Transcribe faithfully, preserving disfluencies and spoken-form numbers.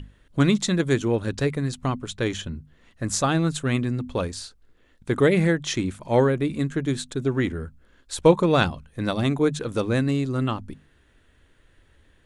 When each individual had taken his proper station, and silence reigned in the place, the gray-haired chief, already introduced to the reader, spoke aloud in the language of the Lenni Lenape.